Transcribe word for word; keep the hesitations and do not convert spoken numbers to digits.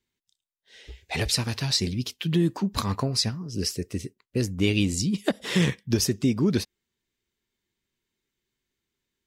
Ben, l'observateur, c'est lui qui tout d'un coup prend conscience de cette espèce d'hérésie, de cet ego, de